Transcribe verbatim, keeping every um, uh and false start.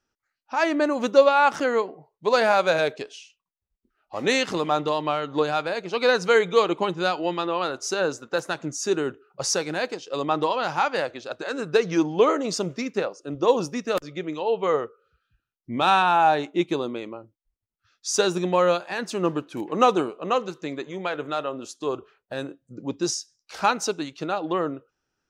Hayimenu v'dova achiru v'lo have a hekesh. Hanich l'man d'omar lo have a hekesh. Okay, that's very good. According to that woman that says that that's not considered a second hekesh. L'man d'omar have a hekesh. At the end of the day, you're learning some details, and those details you're giving over. My ikil meiman. Says the Gemara, answer number two. Another, another thing that you might have not understood, and with this concept that you cannot learn